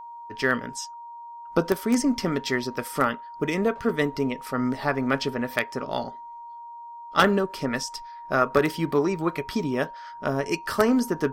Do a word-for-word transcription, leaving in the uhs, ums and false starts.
the Germans. But the freezing temperatures at the front would end up preventing it from having much of an effect at all. I'm no chemist, uh, but if you believe Wikipedia, uh, it claims that the